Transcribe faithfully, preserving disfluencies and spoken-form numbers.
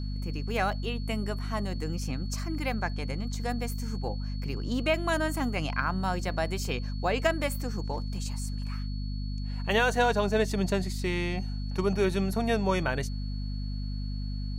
드리고요. 일 등급 한우 등심 천 그램 받게 되는 주간베스트 후보, 그리고 이백만 원 상당의 안마의자 받으실 월간베스트 후보 되셨습니다. 안녕하세요. 정선혜 씨, 문천식 씨. 두 분도 요즘 송년 모임 많으시...